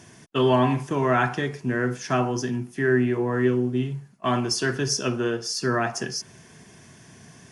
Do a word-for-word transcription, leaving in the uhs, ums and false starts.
The long thoracic nerve travels inferiorly on the surface of the serratus.